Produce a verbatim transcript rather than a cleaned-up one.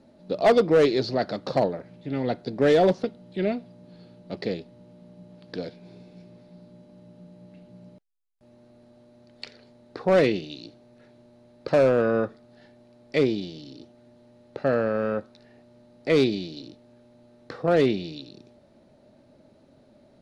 The other gray is like a color, you know, like the gray elephant, you know? Okay, good. Pray, per, a, per, a, pray.